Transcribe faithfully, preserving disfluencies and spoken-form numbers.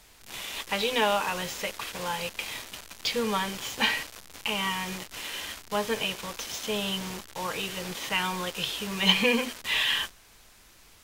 As you know, I was sick for like two months and wasn't able to sing or even sound like a human.